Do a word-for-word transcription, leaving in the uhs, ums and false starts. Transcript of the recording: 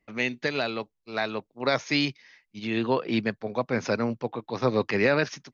mente la, lo- la locura así, y yo digo, y me pongo a pensar en un poco de cosas, pero quería ver si tú